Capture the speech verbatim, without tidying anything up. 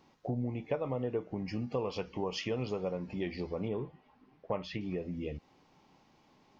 Comunicar de manera conjunta les actuacions de garantia juvenil, quan sigui adient.